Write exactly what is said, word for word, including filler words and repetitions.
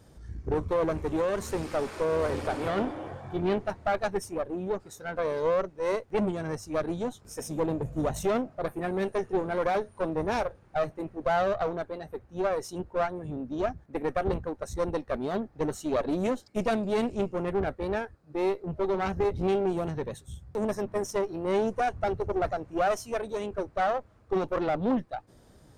Producto de lo anterior, se incautó el camión, quinientas pacas de cigarrillos, que son alrededor de diez millones de cigarrillos. Se siguió la investigación para finalmente el Tribunal Oral condenar a este imputado a una pena efectiva de cinco años y un día, decretar la incautación del camión, de los cigarrillos y también imponer una pena de un poco más de mil millones de pesos. Es una sentencia inédita tanto por la cantidad de cigarrillos incautados como por la multa.